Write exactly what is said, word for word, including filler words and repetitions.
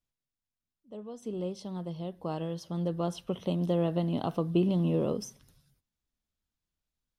There was elation at the headquarters when the boss proclaimed the revenue of a billion euros.